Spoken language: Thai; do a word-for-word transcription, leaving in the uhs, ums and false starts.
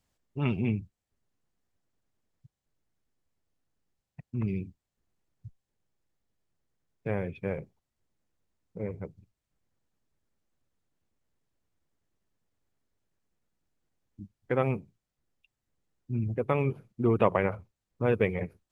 อืมอืมอืมใช่ใช่ใช่ครับก็ต้องอืมก็ต้องดูต่อไปนะว่าจะเป็นไง